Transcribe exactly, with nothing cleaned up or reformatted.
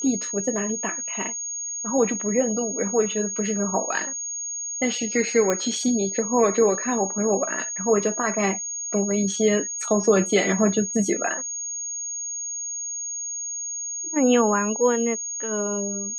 地图在哪里打开，然后我就不认路，然后我就觉得不是很好玩。但是就是我去悉尼之后，就我看我朋友玩，然后我就大概懂了一些操作键，然后就自己玩。那你有玩过那个